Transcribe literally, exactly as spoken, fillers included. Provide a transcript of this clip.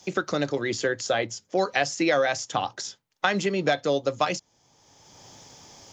for clinical research sites for S C R S Talks. I'm Jimmy Bechtel, the Vice